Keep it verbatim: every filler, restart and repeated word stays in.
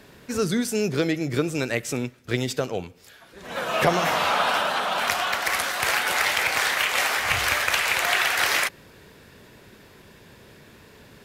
Diese süßen, grimmigen, grinsenden Echsen bringe ich dann um. Kann man...